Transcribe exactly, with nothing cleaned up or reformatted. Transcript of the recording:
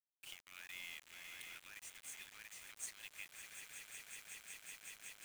che vari, vari, vari situazioni, vari situazioni che